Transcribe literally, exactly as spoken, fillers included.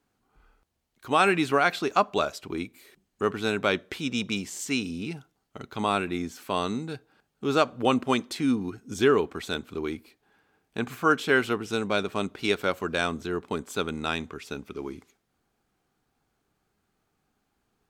Commodities were actually up last week, represented by P D B C, our commodities fund. It was up one point two zero percent for the week. And preferred shares represented by the fund P F F were down zero point seven nine percent for the week.